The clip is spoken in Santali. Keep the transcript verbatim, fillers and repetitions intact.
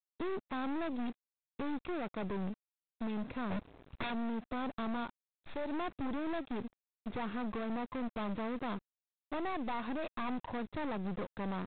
ᱤᱧ ᱟᱢ ᱞᱟᱹᱜᱤᱫ ᱟᱹᱭᱠᱟᱹᱣ ᱟᱠᱟᱫᱟᱹᱧ, ᱢᱮᱱᱠᱷᱟन ᱟᱢ ᱱᱮᱛᱟᱨ ᱟᱢᱟᱜ ᱥᱮᱨᱢᱟ ᱯᱩᱨᱟᱹᱣ ᱞᱟᱹᱜᱤᱫ ᱡᱟᱦᱟᱸ ᱜᱚᱭᱱᱟ ᱠᱚᱢ ᱯᱟᱸᱡᱟᱭᱮᱫᱟ ᱚᱱᱟ ᱵᱟᱦᱨᱮ ᱟᱢ ᱠᱷᱚᱨᱪᱟ ᱞᱟᱹᱜᱤᱫᱚᱜ ᱠᱟᱱᱟ।